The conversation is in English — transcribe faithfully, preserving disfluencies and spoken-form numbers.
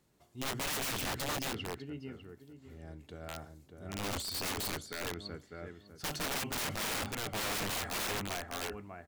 Yeah, and uh, and uh, no one else to say besides that. Something a little bit of in my heart, in my